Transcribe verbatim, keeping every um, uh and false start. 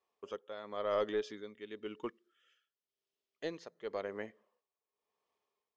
ہو سکتا ہے ہمارا اگلے سیزن کے لیے. بالکل ان سب کے بارے میں